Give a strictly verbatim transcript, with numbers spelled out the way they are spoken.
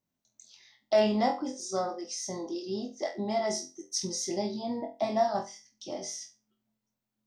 Ayen akk i teẓẓar deg-sen diri-t mi ara as-d-ttmeslayen ala ɣef tfekka-s.